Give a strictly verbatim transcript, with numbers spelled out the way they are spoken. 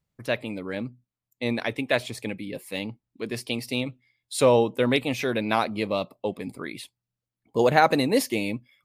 protecting the rim. And I think that's just going to be a thing with this Kings team. So they're making sure to not give up open threes. But what happened in this game